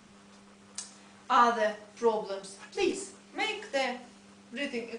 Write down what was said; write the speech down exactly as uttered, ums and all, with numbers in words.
other problems. Please make the breathing